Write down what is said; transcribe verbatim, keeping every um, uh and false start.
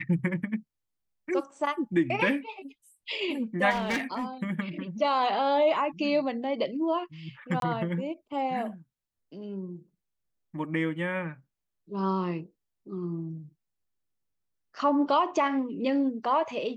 Xuất sắc. Đỉnh thế. Nhanh Trời thế. ơi, trời ơi, ai kêu mình đây đỉnh quá. Rồi, tiếp theo. Ừm, Một điều nha. Rồi. Ừm, Không có chăn nhưng có thể